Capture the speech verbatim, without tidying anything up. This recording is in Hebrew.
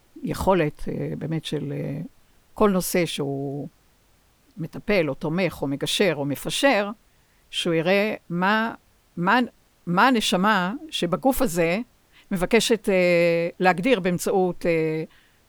היכולת באמת של כל נושא שהוא מטפל או תומך או מגשר או מפשר, שהוא יראה מה, מה, מה הנשמה שבגוף הזה מבקשת להגדיר באמצעות